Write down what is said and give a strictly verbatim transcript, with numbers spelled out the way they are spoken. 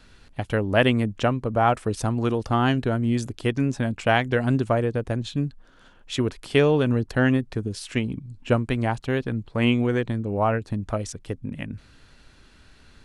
After letting it jump about for some little time to amuse the kittens and attract their undivided attention, she would kill and return it to the stream, jumping after it and playing with it in the water to entice a kitten in.